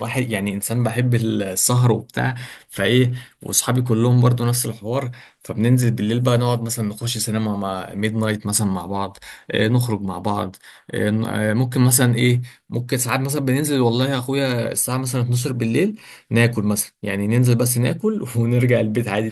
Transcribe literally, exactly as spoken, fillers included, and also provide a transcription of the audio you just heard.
واحد يعني انسان بحب السهر وبتاع، فايه، واصحابي كلهم برضو نفس الحوار. فبننزل بالليل بقى نقعد مثلا نخش سينما مع ميد نايت مثلا مع بعض، آه، نخرج مع بعض. آه، ن- آه، ممكن مثلا ايه، ممكن ساعات مثلا بننزل والله يا اخويا الساعة مثلا اتناشر بالليل، ناكل مثلا، يعني ننزل بس ناكل ونرجع البيت عادي.